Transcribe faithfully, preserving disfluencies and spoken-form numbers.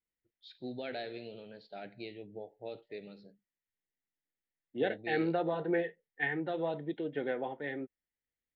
Scuba diving उन्होंने start की है जो बहुत फेमस है। यार वो भी। अहमदाबाद में, अहमदाबाद भी तो जगह है वहां पे।